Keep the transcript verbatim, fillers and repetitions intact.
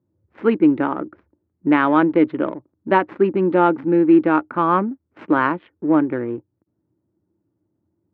Sleeping Dogs, now on digital. That's sleeping dogs movie dot com slash Wondery.